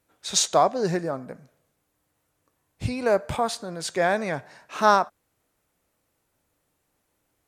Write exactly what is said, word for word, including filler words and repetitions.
så stoppede Helligånden dem. Hele apostlenes gerninger har